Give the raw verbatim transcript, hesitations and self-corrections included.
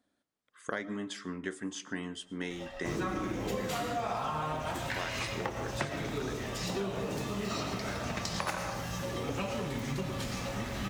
Fragments from different streams may then be classed over.